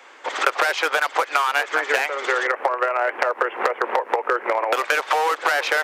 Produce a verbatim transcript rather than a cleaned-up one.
The pressure that I'm putting on it. three zero seven zero, uniform Van Nuys, tower press report, Bulkers, going away. A little bit of forward pressure.